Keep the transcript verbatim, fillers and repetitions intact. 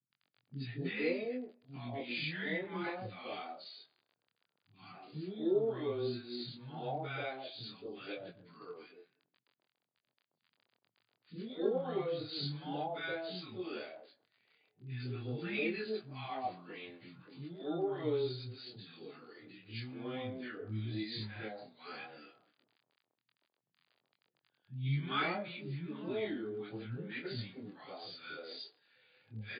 Today, I'll be sharing my thoughts on Four Roses Small Batch Select Bourbon. Four Roses Small Batch Select is the latest offering from Four Roses Distillery to join their Boozy Snacks lineup. You might be familiar with their mixing process that